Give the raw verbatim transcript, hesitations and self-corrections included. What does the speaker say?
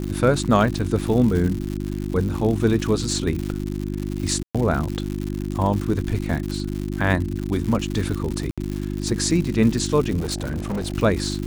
The first night of the full moon, when the whole village was asleep, he stole out, armed with a pickaxe, and, with much difficulty, succeeded in dislodging the stone from its place.